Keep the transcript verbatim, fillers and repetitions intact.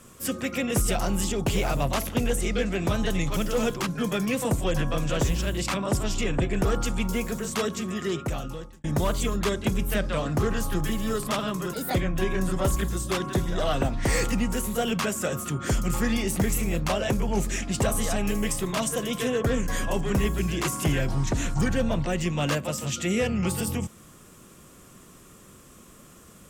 Zu picken ist ja an sich okay, aber was bringt das eben, wenn man dann den Konto hat und nur bei mir vor Freude beim Judging schreit, ich kann was verstehen. Wegen Leute wie dir gibt es Leute wie Reka, Leute wie Morty und Leute wie Zepter. Und würdest du Videos machen, würdest sagen, wegen sowas gibt es Leute wie Adam, denn die wissen's alle besser als du. Und für die ist Mixing jetzt mal ein Beruf. Nicht, dass ich eine Mix- und Master-Killer bin, aber neben dir ist die ja gut. Würde man bei dir mal etwas verstehen, müsstest du